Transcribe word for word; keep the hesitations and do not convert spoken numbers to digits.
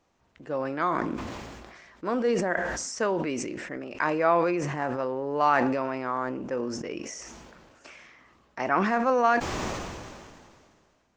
going on. Mondays are so busy for me. I always have a lot going on those days. I don't have a lot